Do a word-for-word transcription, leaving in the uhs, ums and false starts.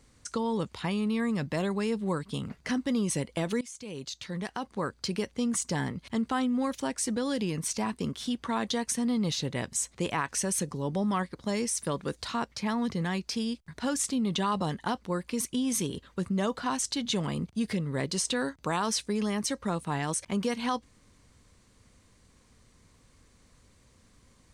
goal of pioneering a better way of working. Companies at every stage turn to Upwork to get things done and find more flexibility in staffing key projects and initiatives. They access a global marketplace filled with top talent in I T. Posting a job on Upwork is easy. With no cost to join, you can register, browse freelancer profiles, and get help